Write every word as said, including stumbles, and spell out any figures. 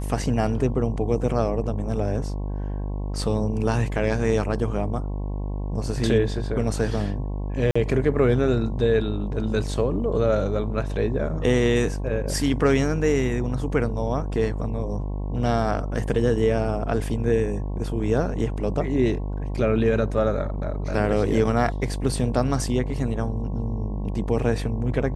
fascinante, pero un poco aterrador también a la vez, son las descargas de rayos gamma. No sé si Sí, sí, sí. conoces también. Eh, creo que proviene del, del, del, del Sol o de, de alguna estrella. Eh, Eh, sí, provienen de, de una supernova, que es cuando una estrella llega al fin de, de su vida y explota. y claro, libera toda la, la, la Claro, y es energía. una explosión tan masiva que genera un, un tipo de radiación muy característica